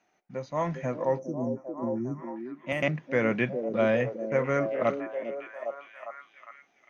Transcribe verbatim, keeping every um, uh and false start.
The song has also been covered and parodied by several artists.